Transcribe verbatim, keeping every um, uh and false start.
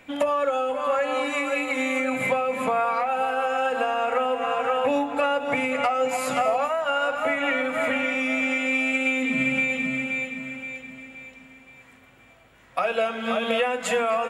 ألم يجعل